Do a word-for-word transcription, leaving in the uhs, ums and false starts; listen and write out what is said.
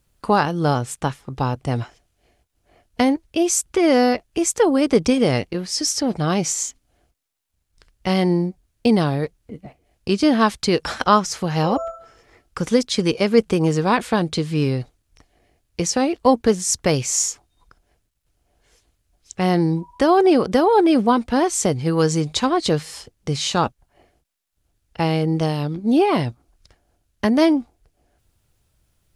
quite a lot of stuff about them. And it's the, it's the way they did it. It was just so nice. And, you know, you didn't have to ask for help because literally everything is right in front of you. It's very open space. And there only there were only one person who was in charge of this shop. And um, yeah. And then